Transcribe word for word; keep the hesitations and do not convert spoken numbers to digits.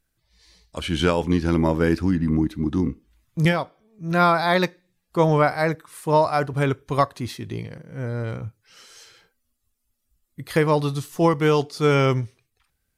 Als je zelf niet helemaal weet hoe je die moeite moet doen. Ja, nou eigenlijk komen wij eigenlijk vooral uit op hele praktische dingen. Uh, ik geef altijd het voorbeeld... Uh,